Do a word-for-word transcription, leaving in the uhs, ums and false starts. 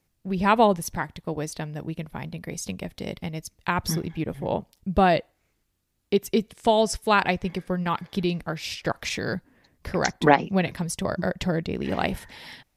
we have all this practical wisdom that we can find in Graced and Gifted, and it's absolutely beautiful, but it's, it falls flat, I think, if we're not getting our structure correct right. when it comes to our, our to our daily life.